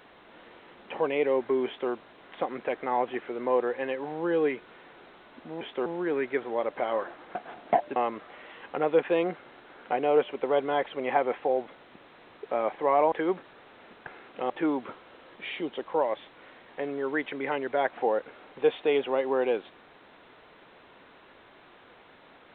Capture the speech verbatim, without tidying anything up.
tornado boost or something technology for the motor, and it really, really gives a lot of power. Um, another thing I noticed with the Red Max, when you have a full uh, throttle tube, uh, tube shoots across, and you're reaching behind your back for it. This stays right where it is.